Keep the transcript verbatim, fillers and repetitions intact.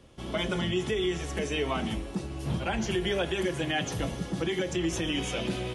Поэтому везде ездить с хозяевами. Раньше любила бегать за мячиком, прыгать и веселиться.